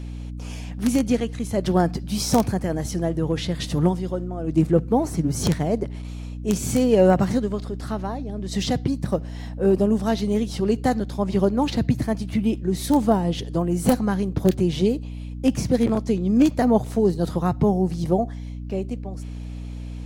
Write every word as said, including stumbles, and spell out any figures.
Vous êtes directrice adjointe du Centre international de recherche sur l'environnement et le développement, c'est le CIRED. Et c'est à partir de votre travail, hein, de ce chapitre euh, dans l'ouvrage générique sur l'état de notre environnement, chapitre intitulé « Le sauvage dans les aires marines protégées, expérimenter une métamorphose de notre rapport au vivant » qu'a été pensé.